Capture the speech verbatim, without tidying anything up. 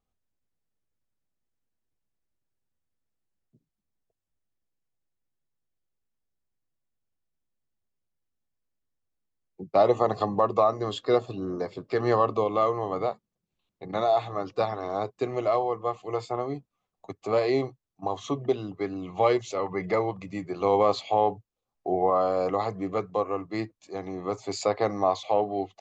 انت عارف انا كان برضه عندي مشكله في ال... في الكيمياء برضه والله اول ما بدات، ان انا اهملتها. يعني انا الترم الاول بقى في اولى ثانوي كنت بقى ايه مبسوط بال بالفايبس او بالجو الجديد اللي هو بقى اصحاب، والواحد بيبات بره البيت، يعني بيبات في السكن مع اصحابه.